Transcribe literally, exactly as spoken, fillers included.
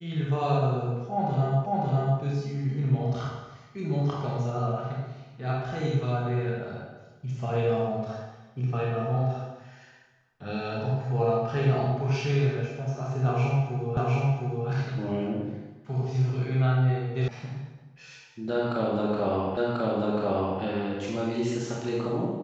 Il va prendre un, prendre un petit, une, une montre, une montre comme ça, et après il va aller, euh, il va aller la vendre, il va aller la vendre. Euh, donc voilà, après il a empoché, euh, je pense, assez d'argent pour, argent pour, Ouais. pour vivre une année. D'accord, d'accord, d'accord, d'accord. Euh, tu m'avais dit ça s'appelait comment?